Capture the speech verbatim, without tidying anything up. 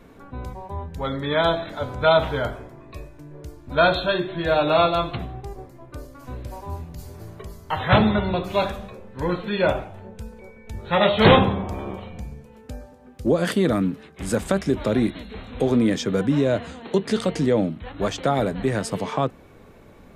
والمياه الدافئة لا شيء في العالم أهم من مصلحة روسيا. خرجوا. وأخيراً زفت لي الطريق أغنية شبابية أطلقت اليوم واشتعلت بها صفحات